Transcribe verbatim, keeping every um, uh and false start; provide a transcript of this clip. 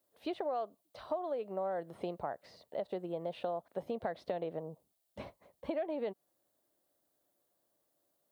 Future World totally ignored the theme parks after the initial, the theme parks don't even, they don't even